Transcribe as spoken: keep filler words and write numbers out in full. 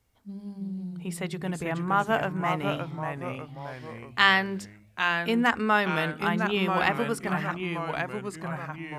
He said, you're going to be a mother of many. And in that moment, I knew whatever was going to happen, whatever was going to happen.